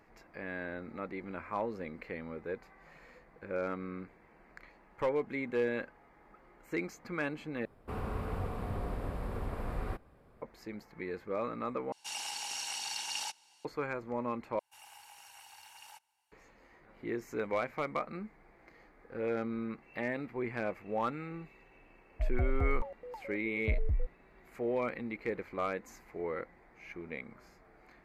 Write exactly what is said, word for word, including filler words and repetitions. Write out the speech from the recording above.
and not even a housing came with it. Um, probably the things to mention is seems to be as well. Another one also has one on top. Here's the Wi-Fi button, um, and we have one, two, three, four indicative lights for shootings.